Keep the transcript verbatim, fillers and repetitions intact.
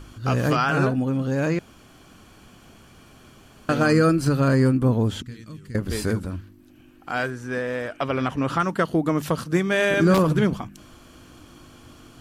אבל... אומרים ראיון. הרעיון זה רעיון בראש. אוקיי, בסדר. אז, אבל אנחנו הכנו כי אנחנו גם מפחדים ממך.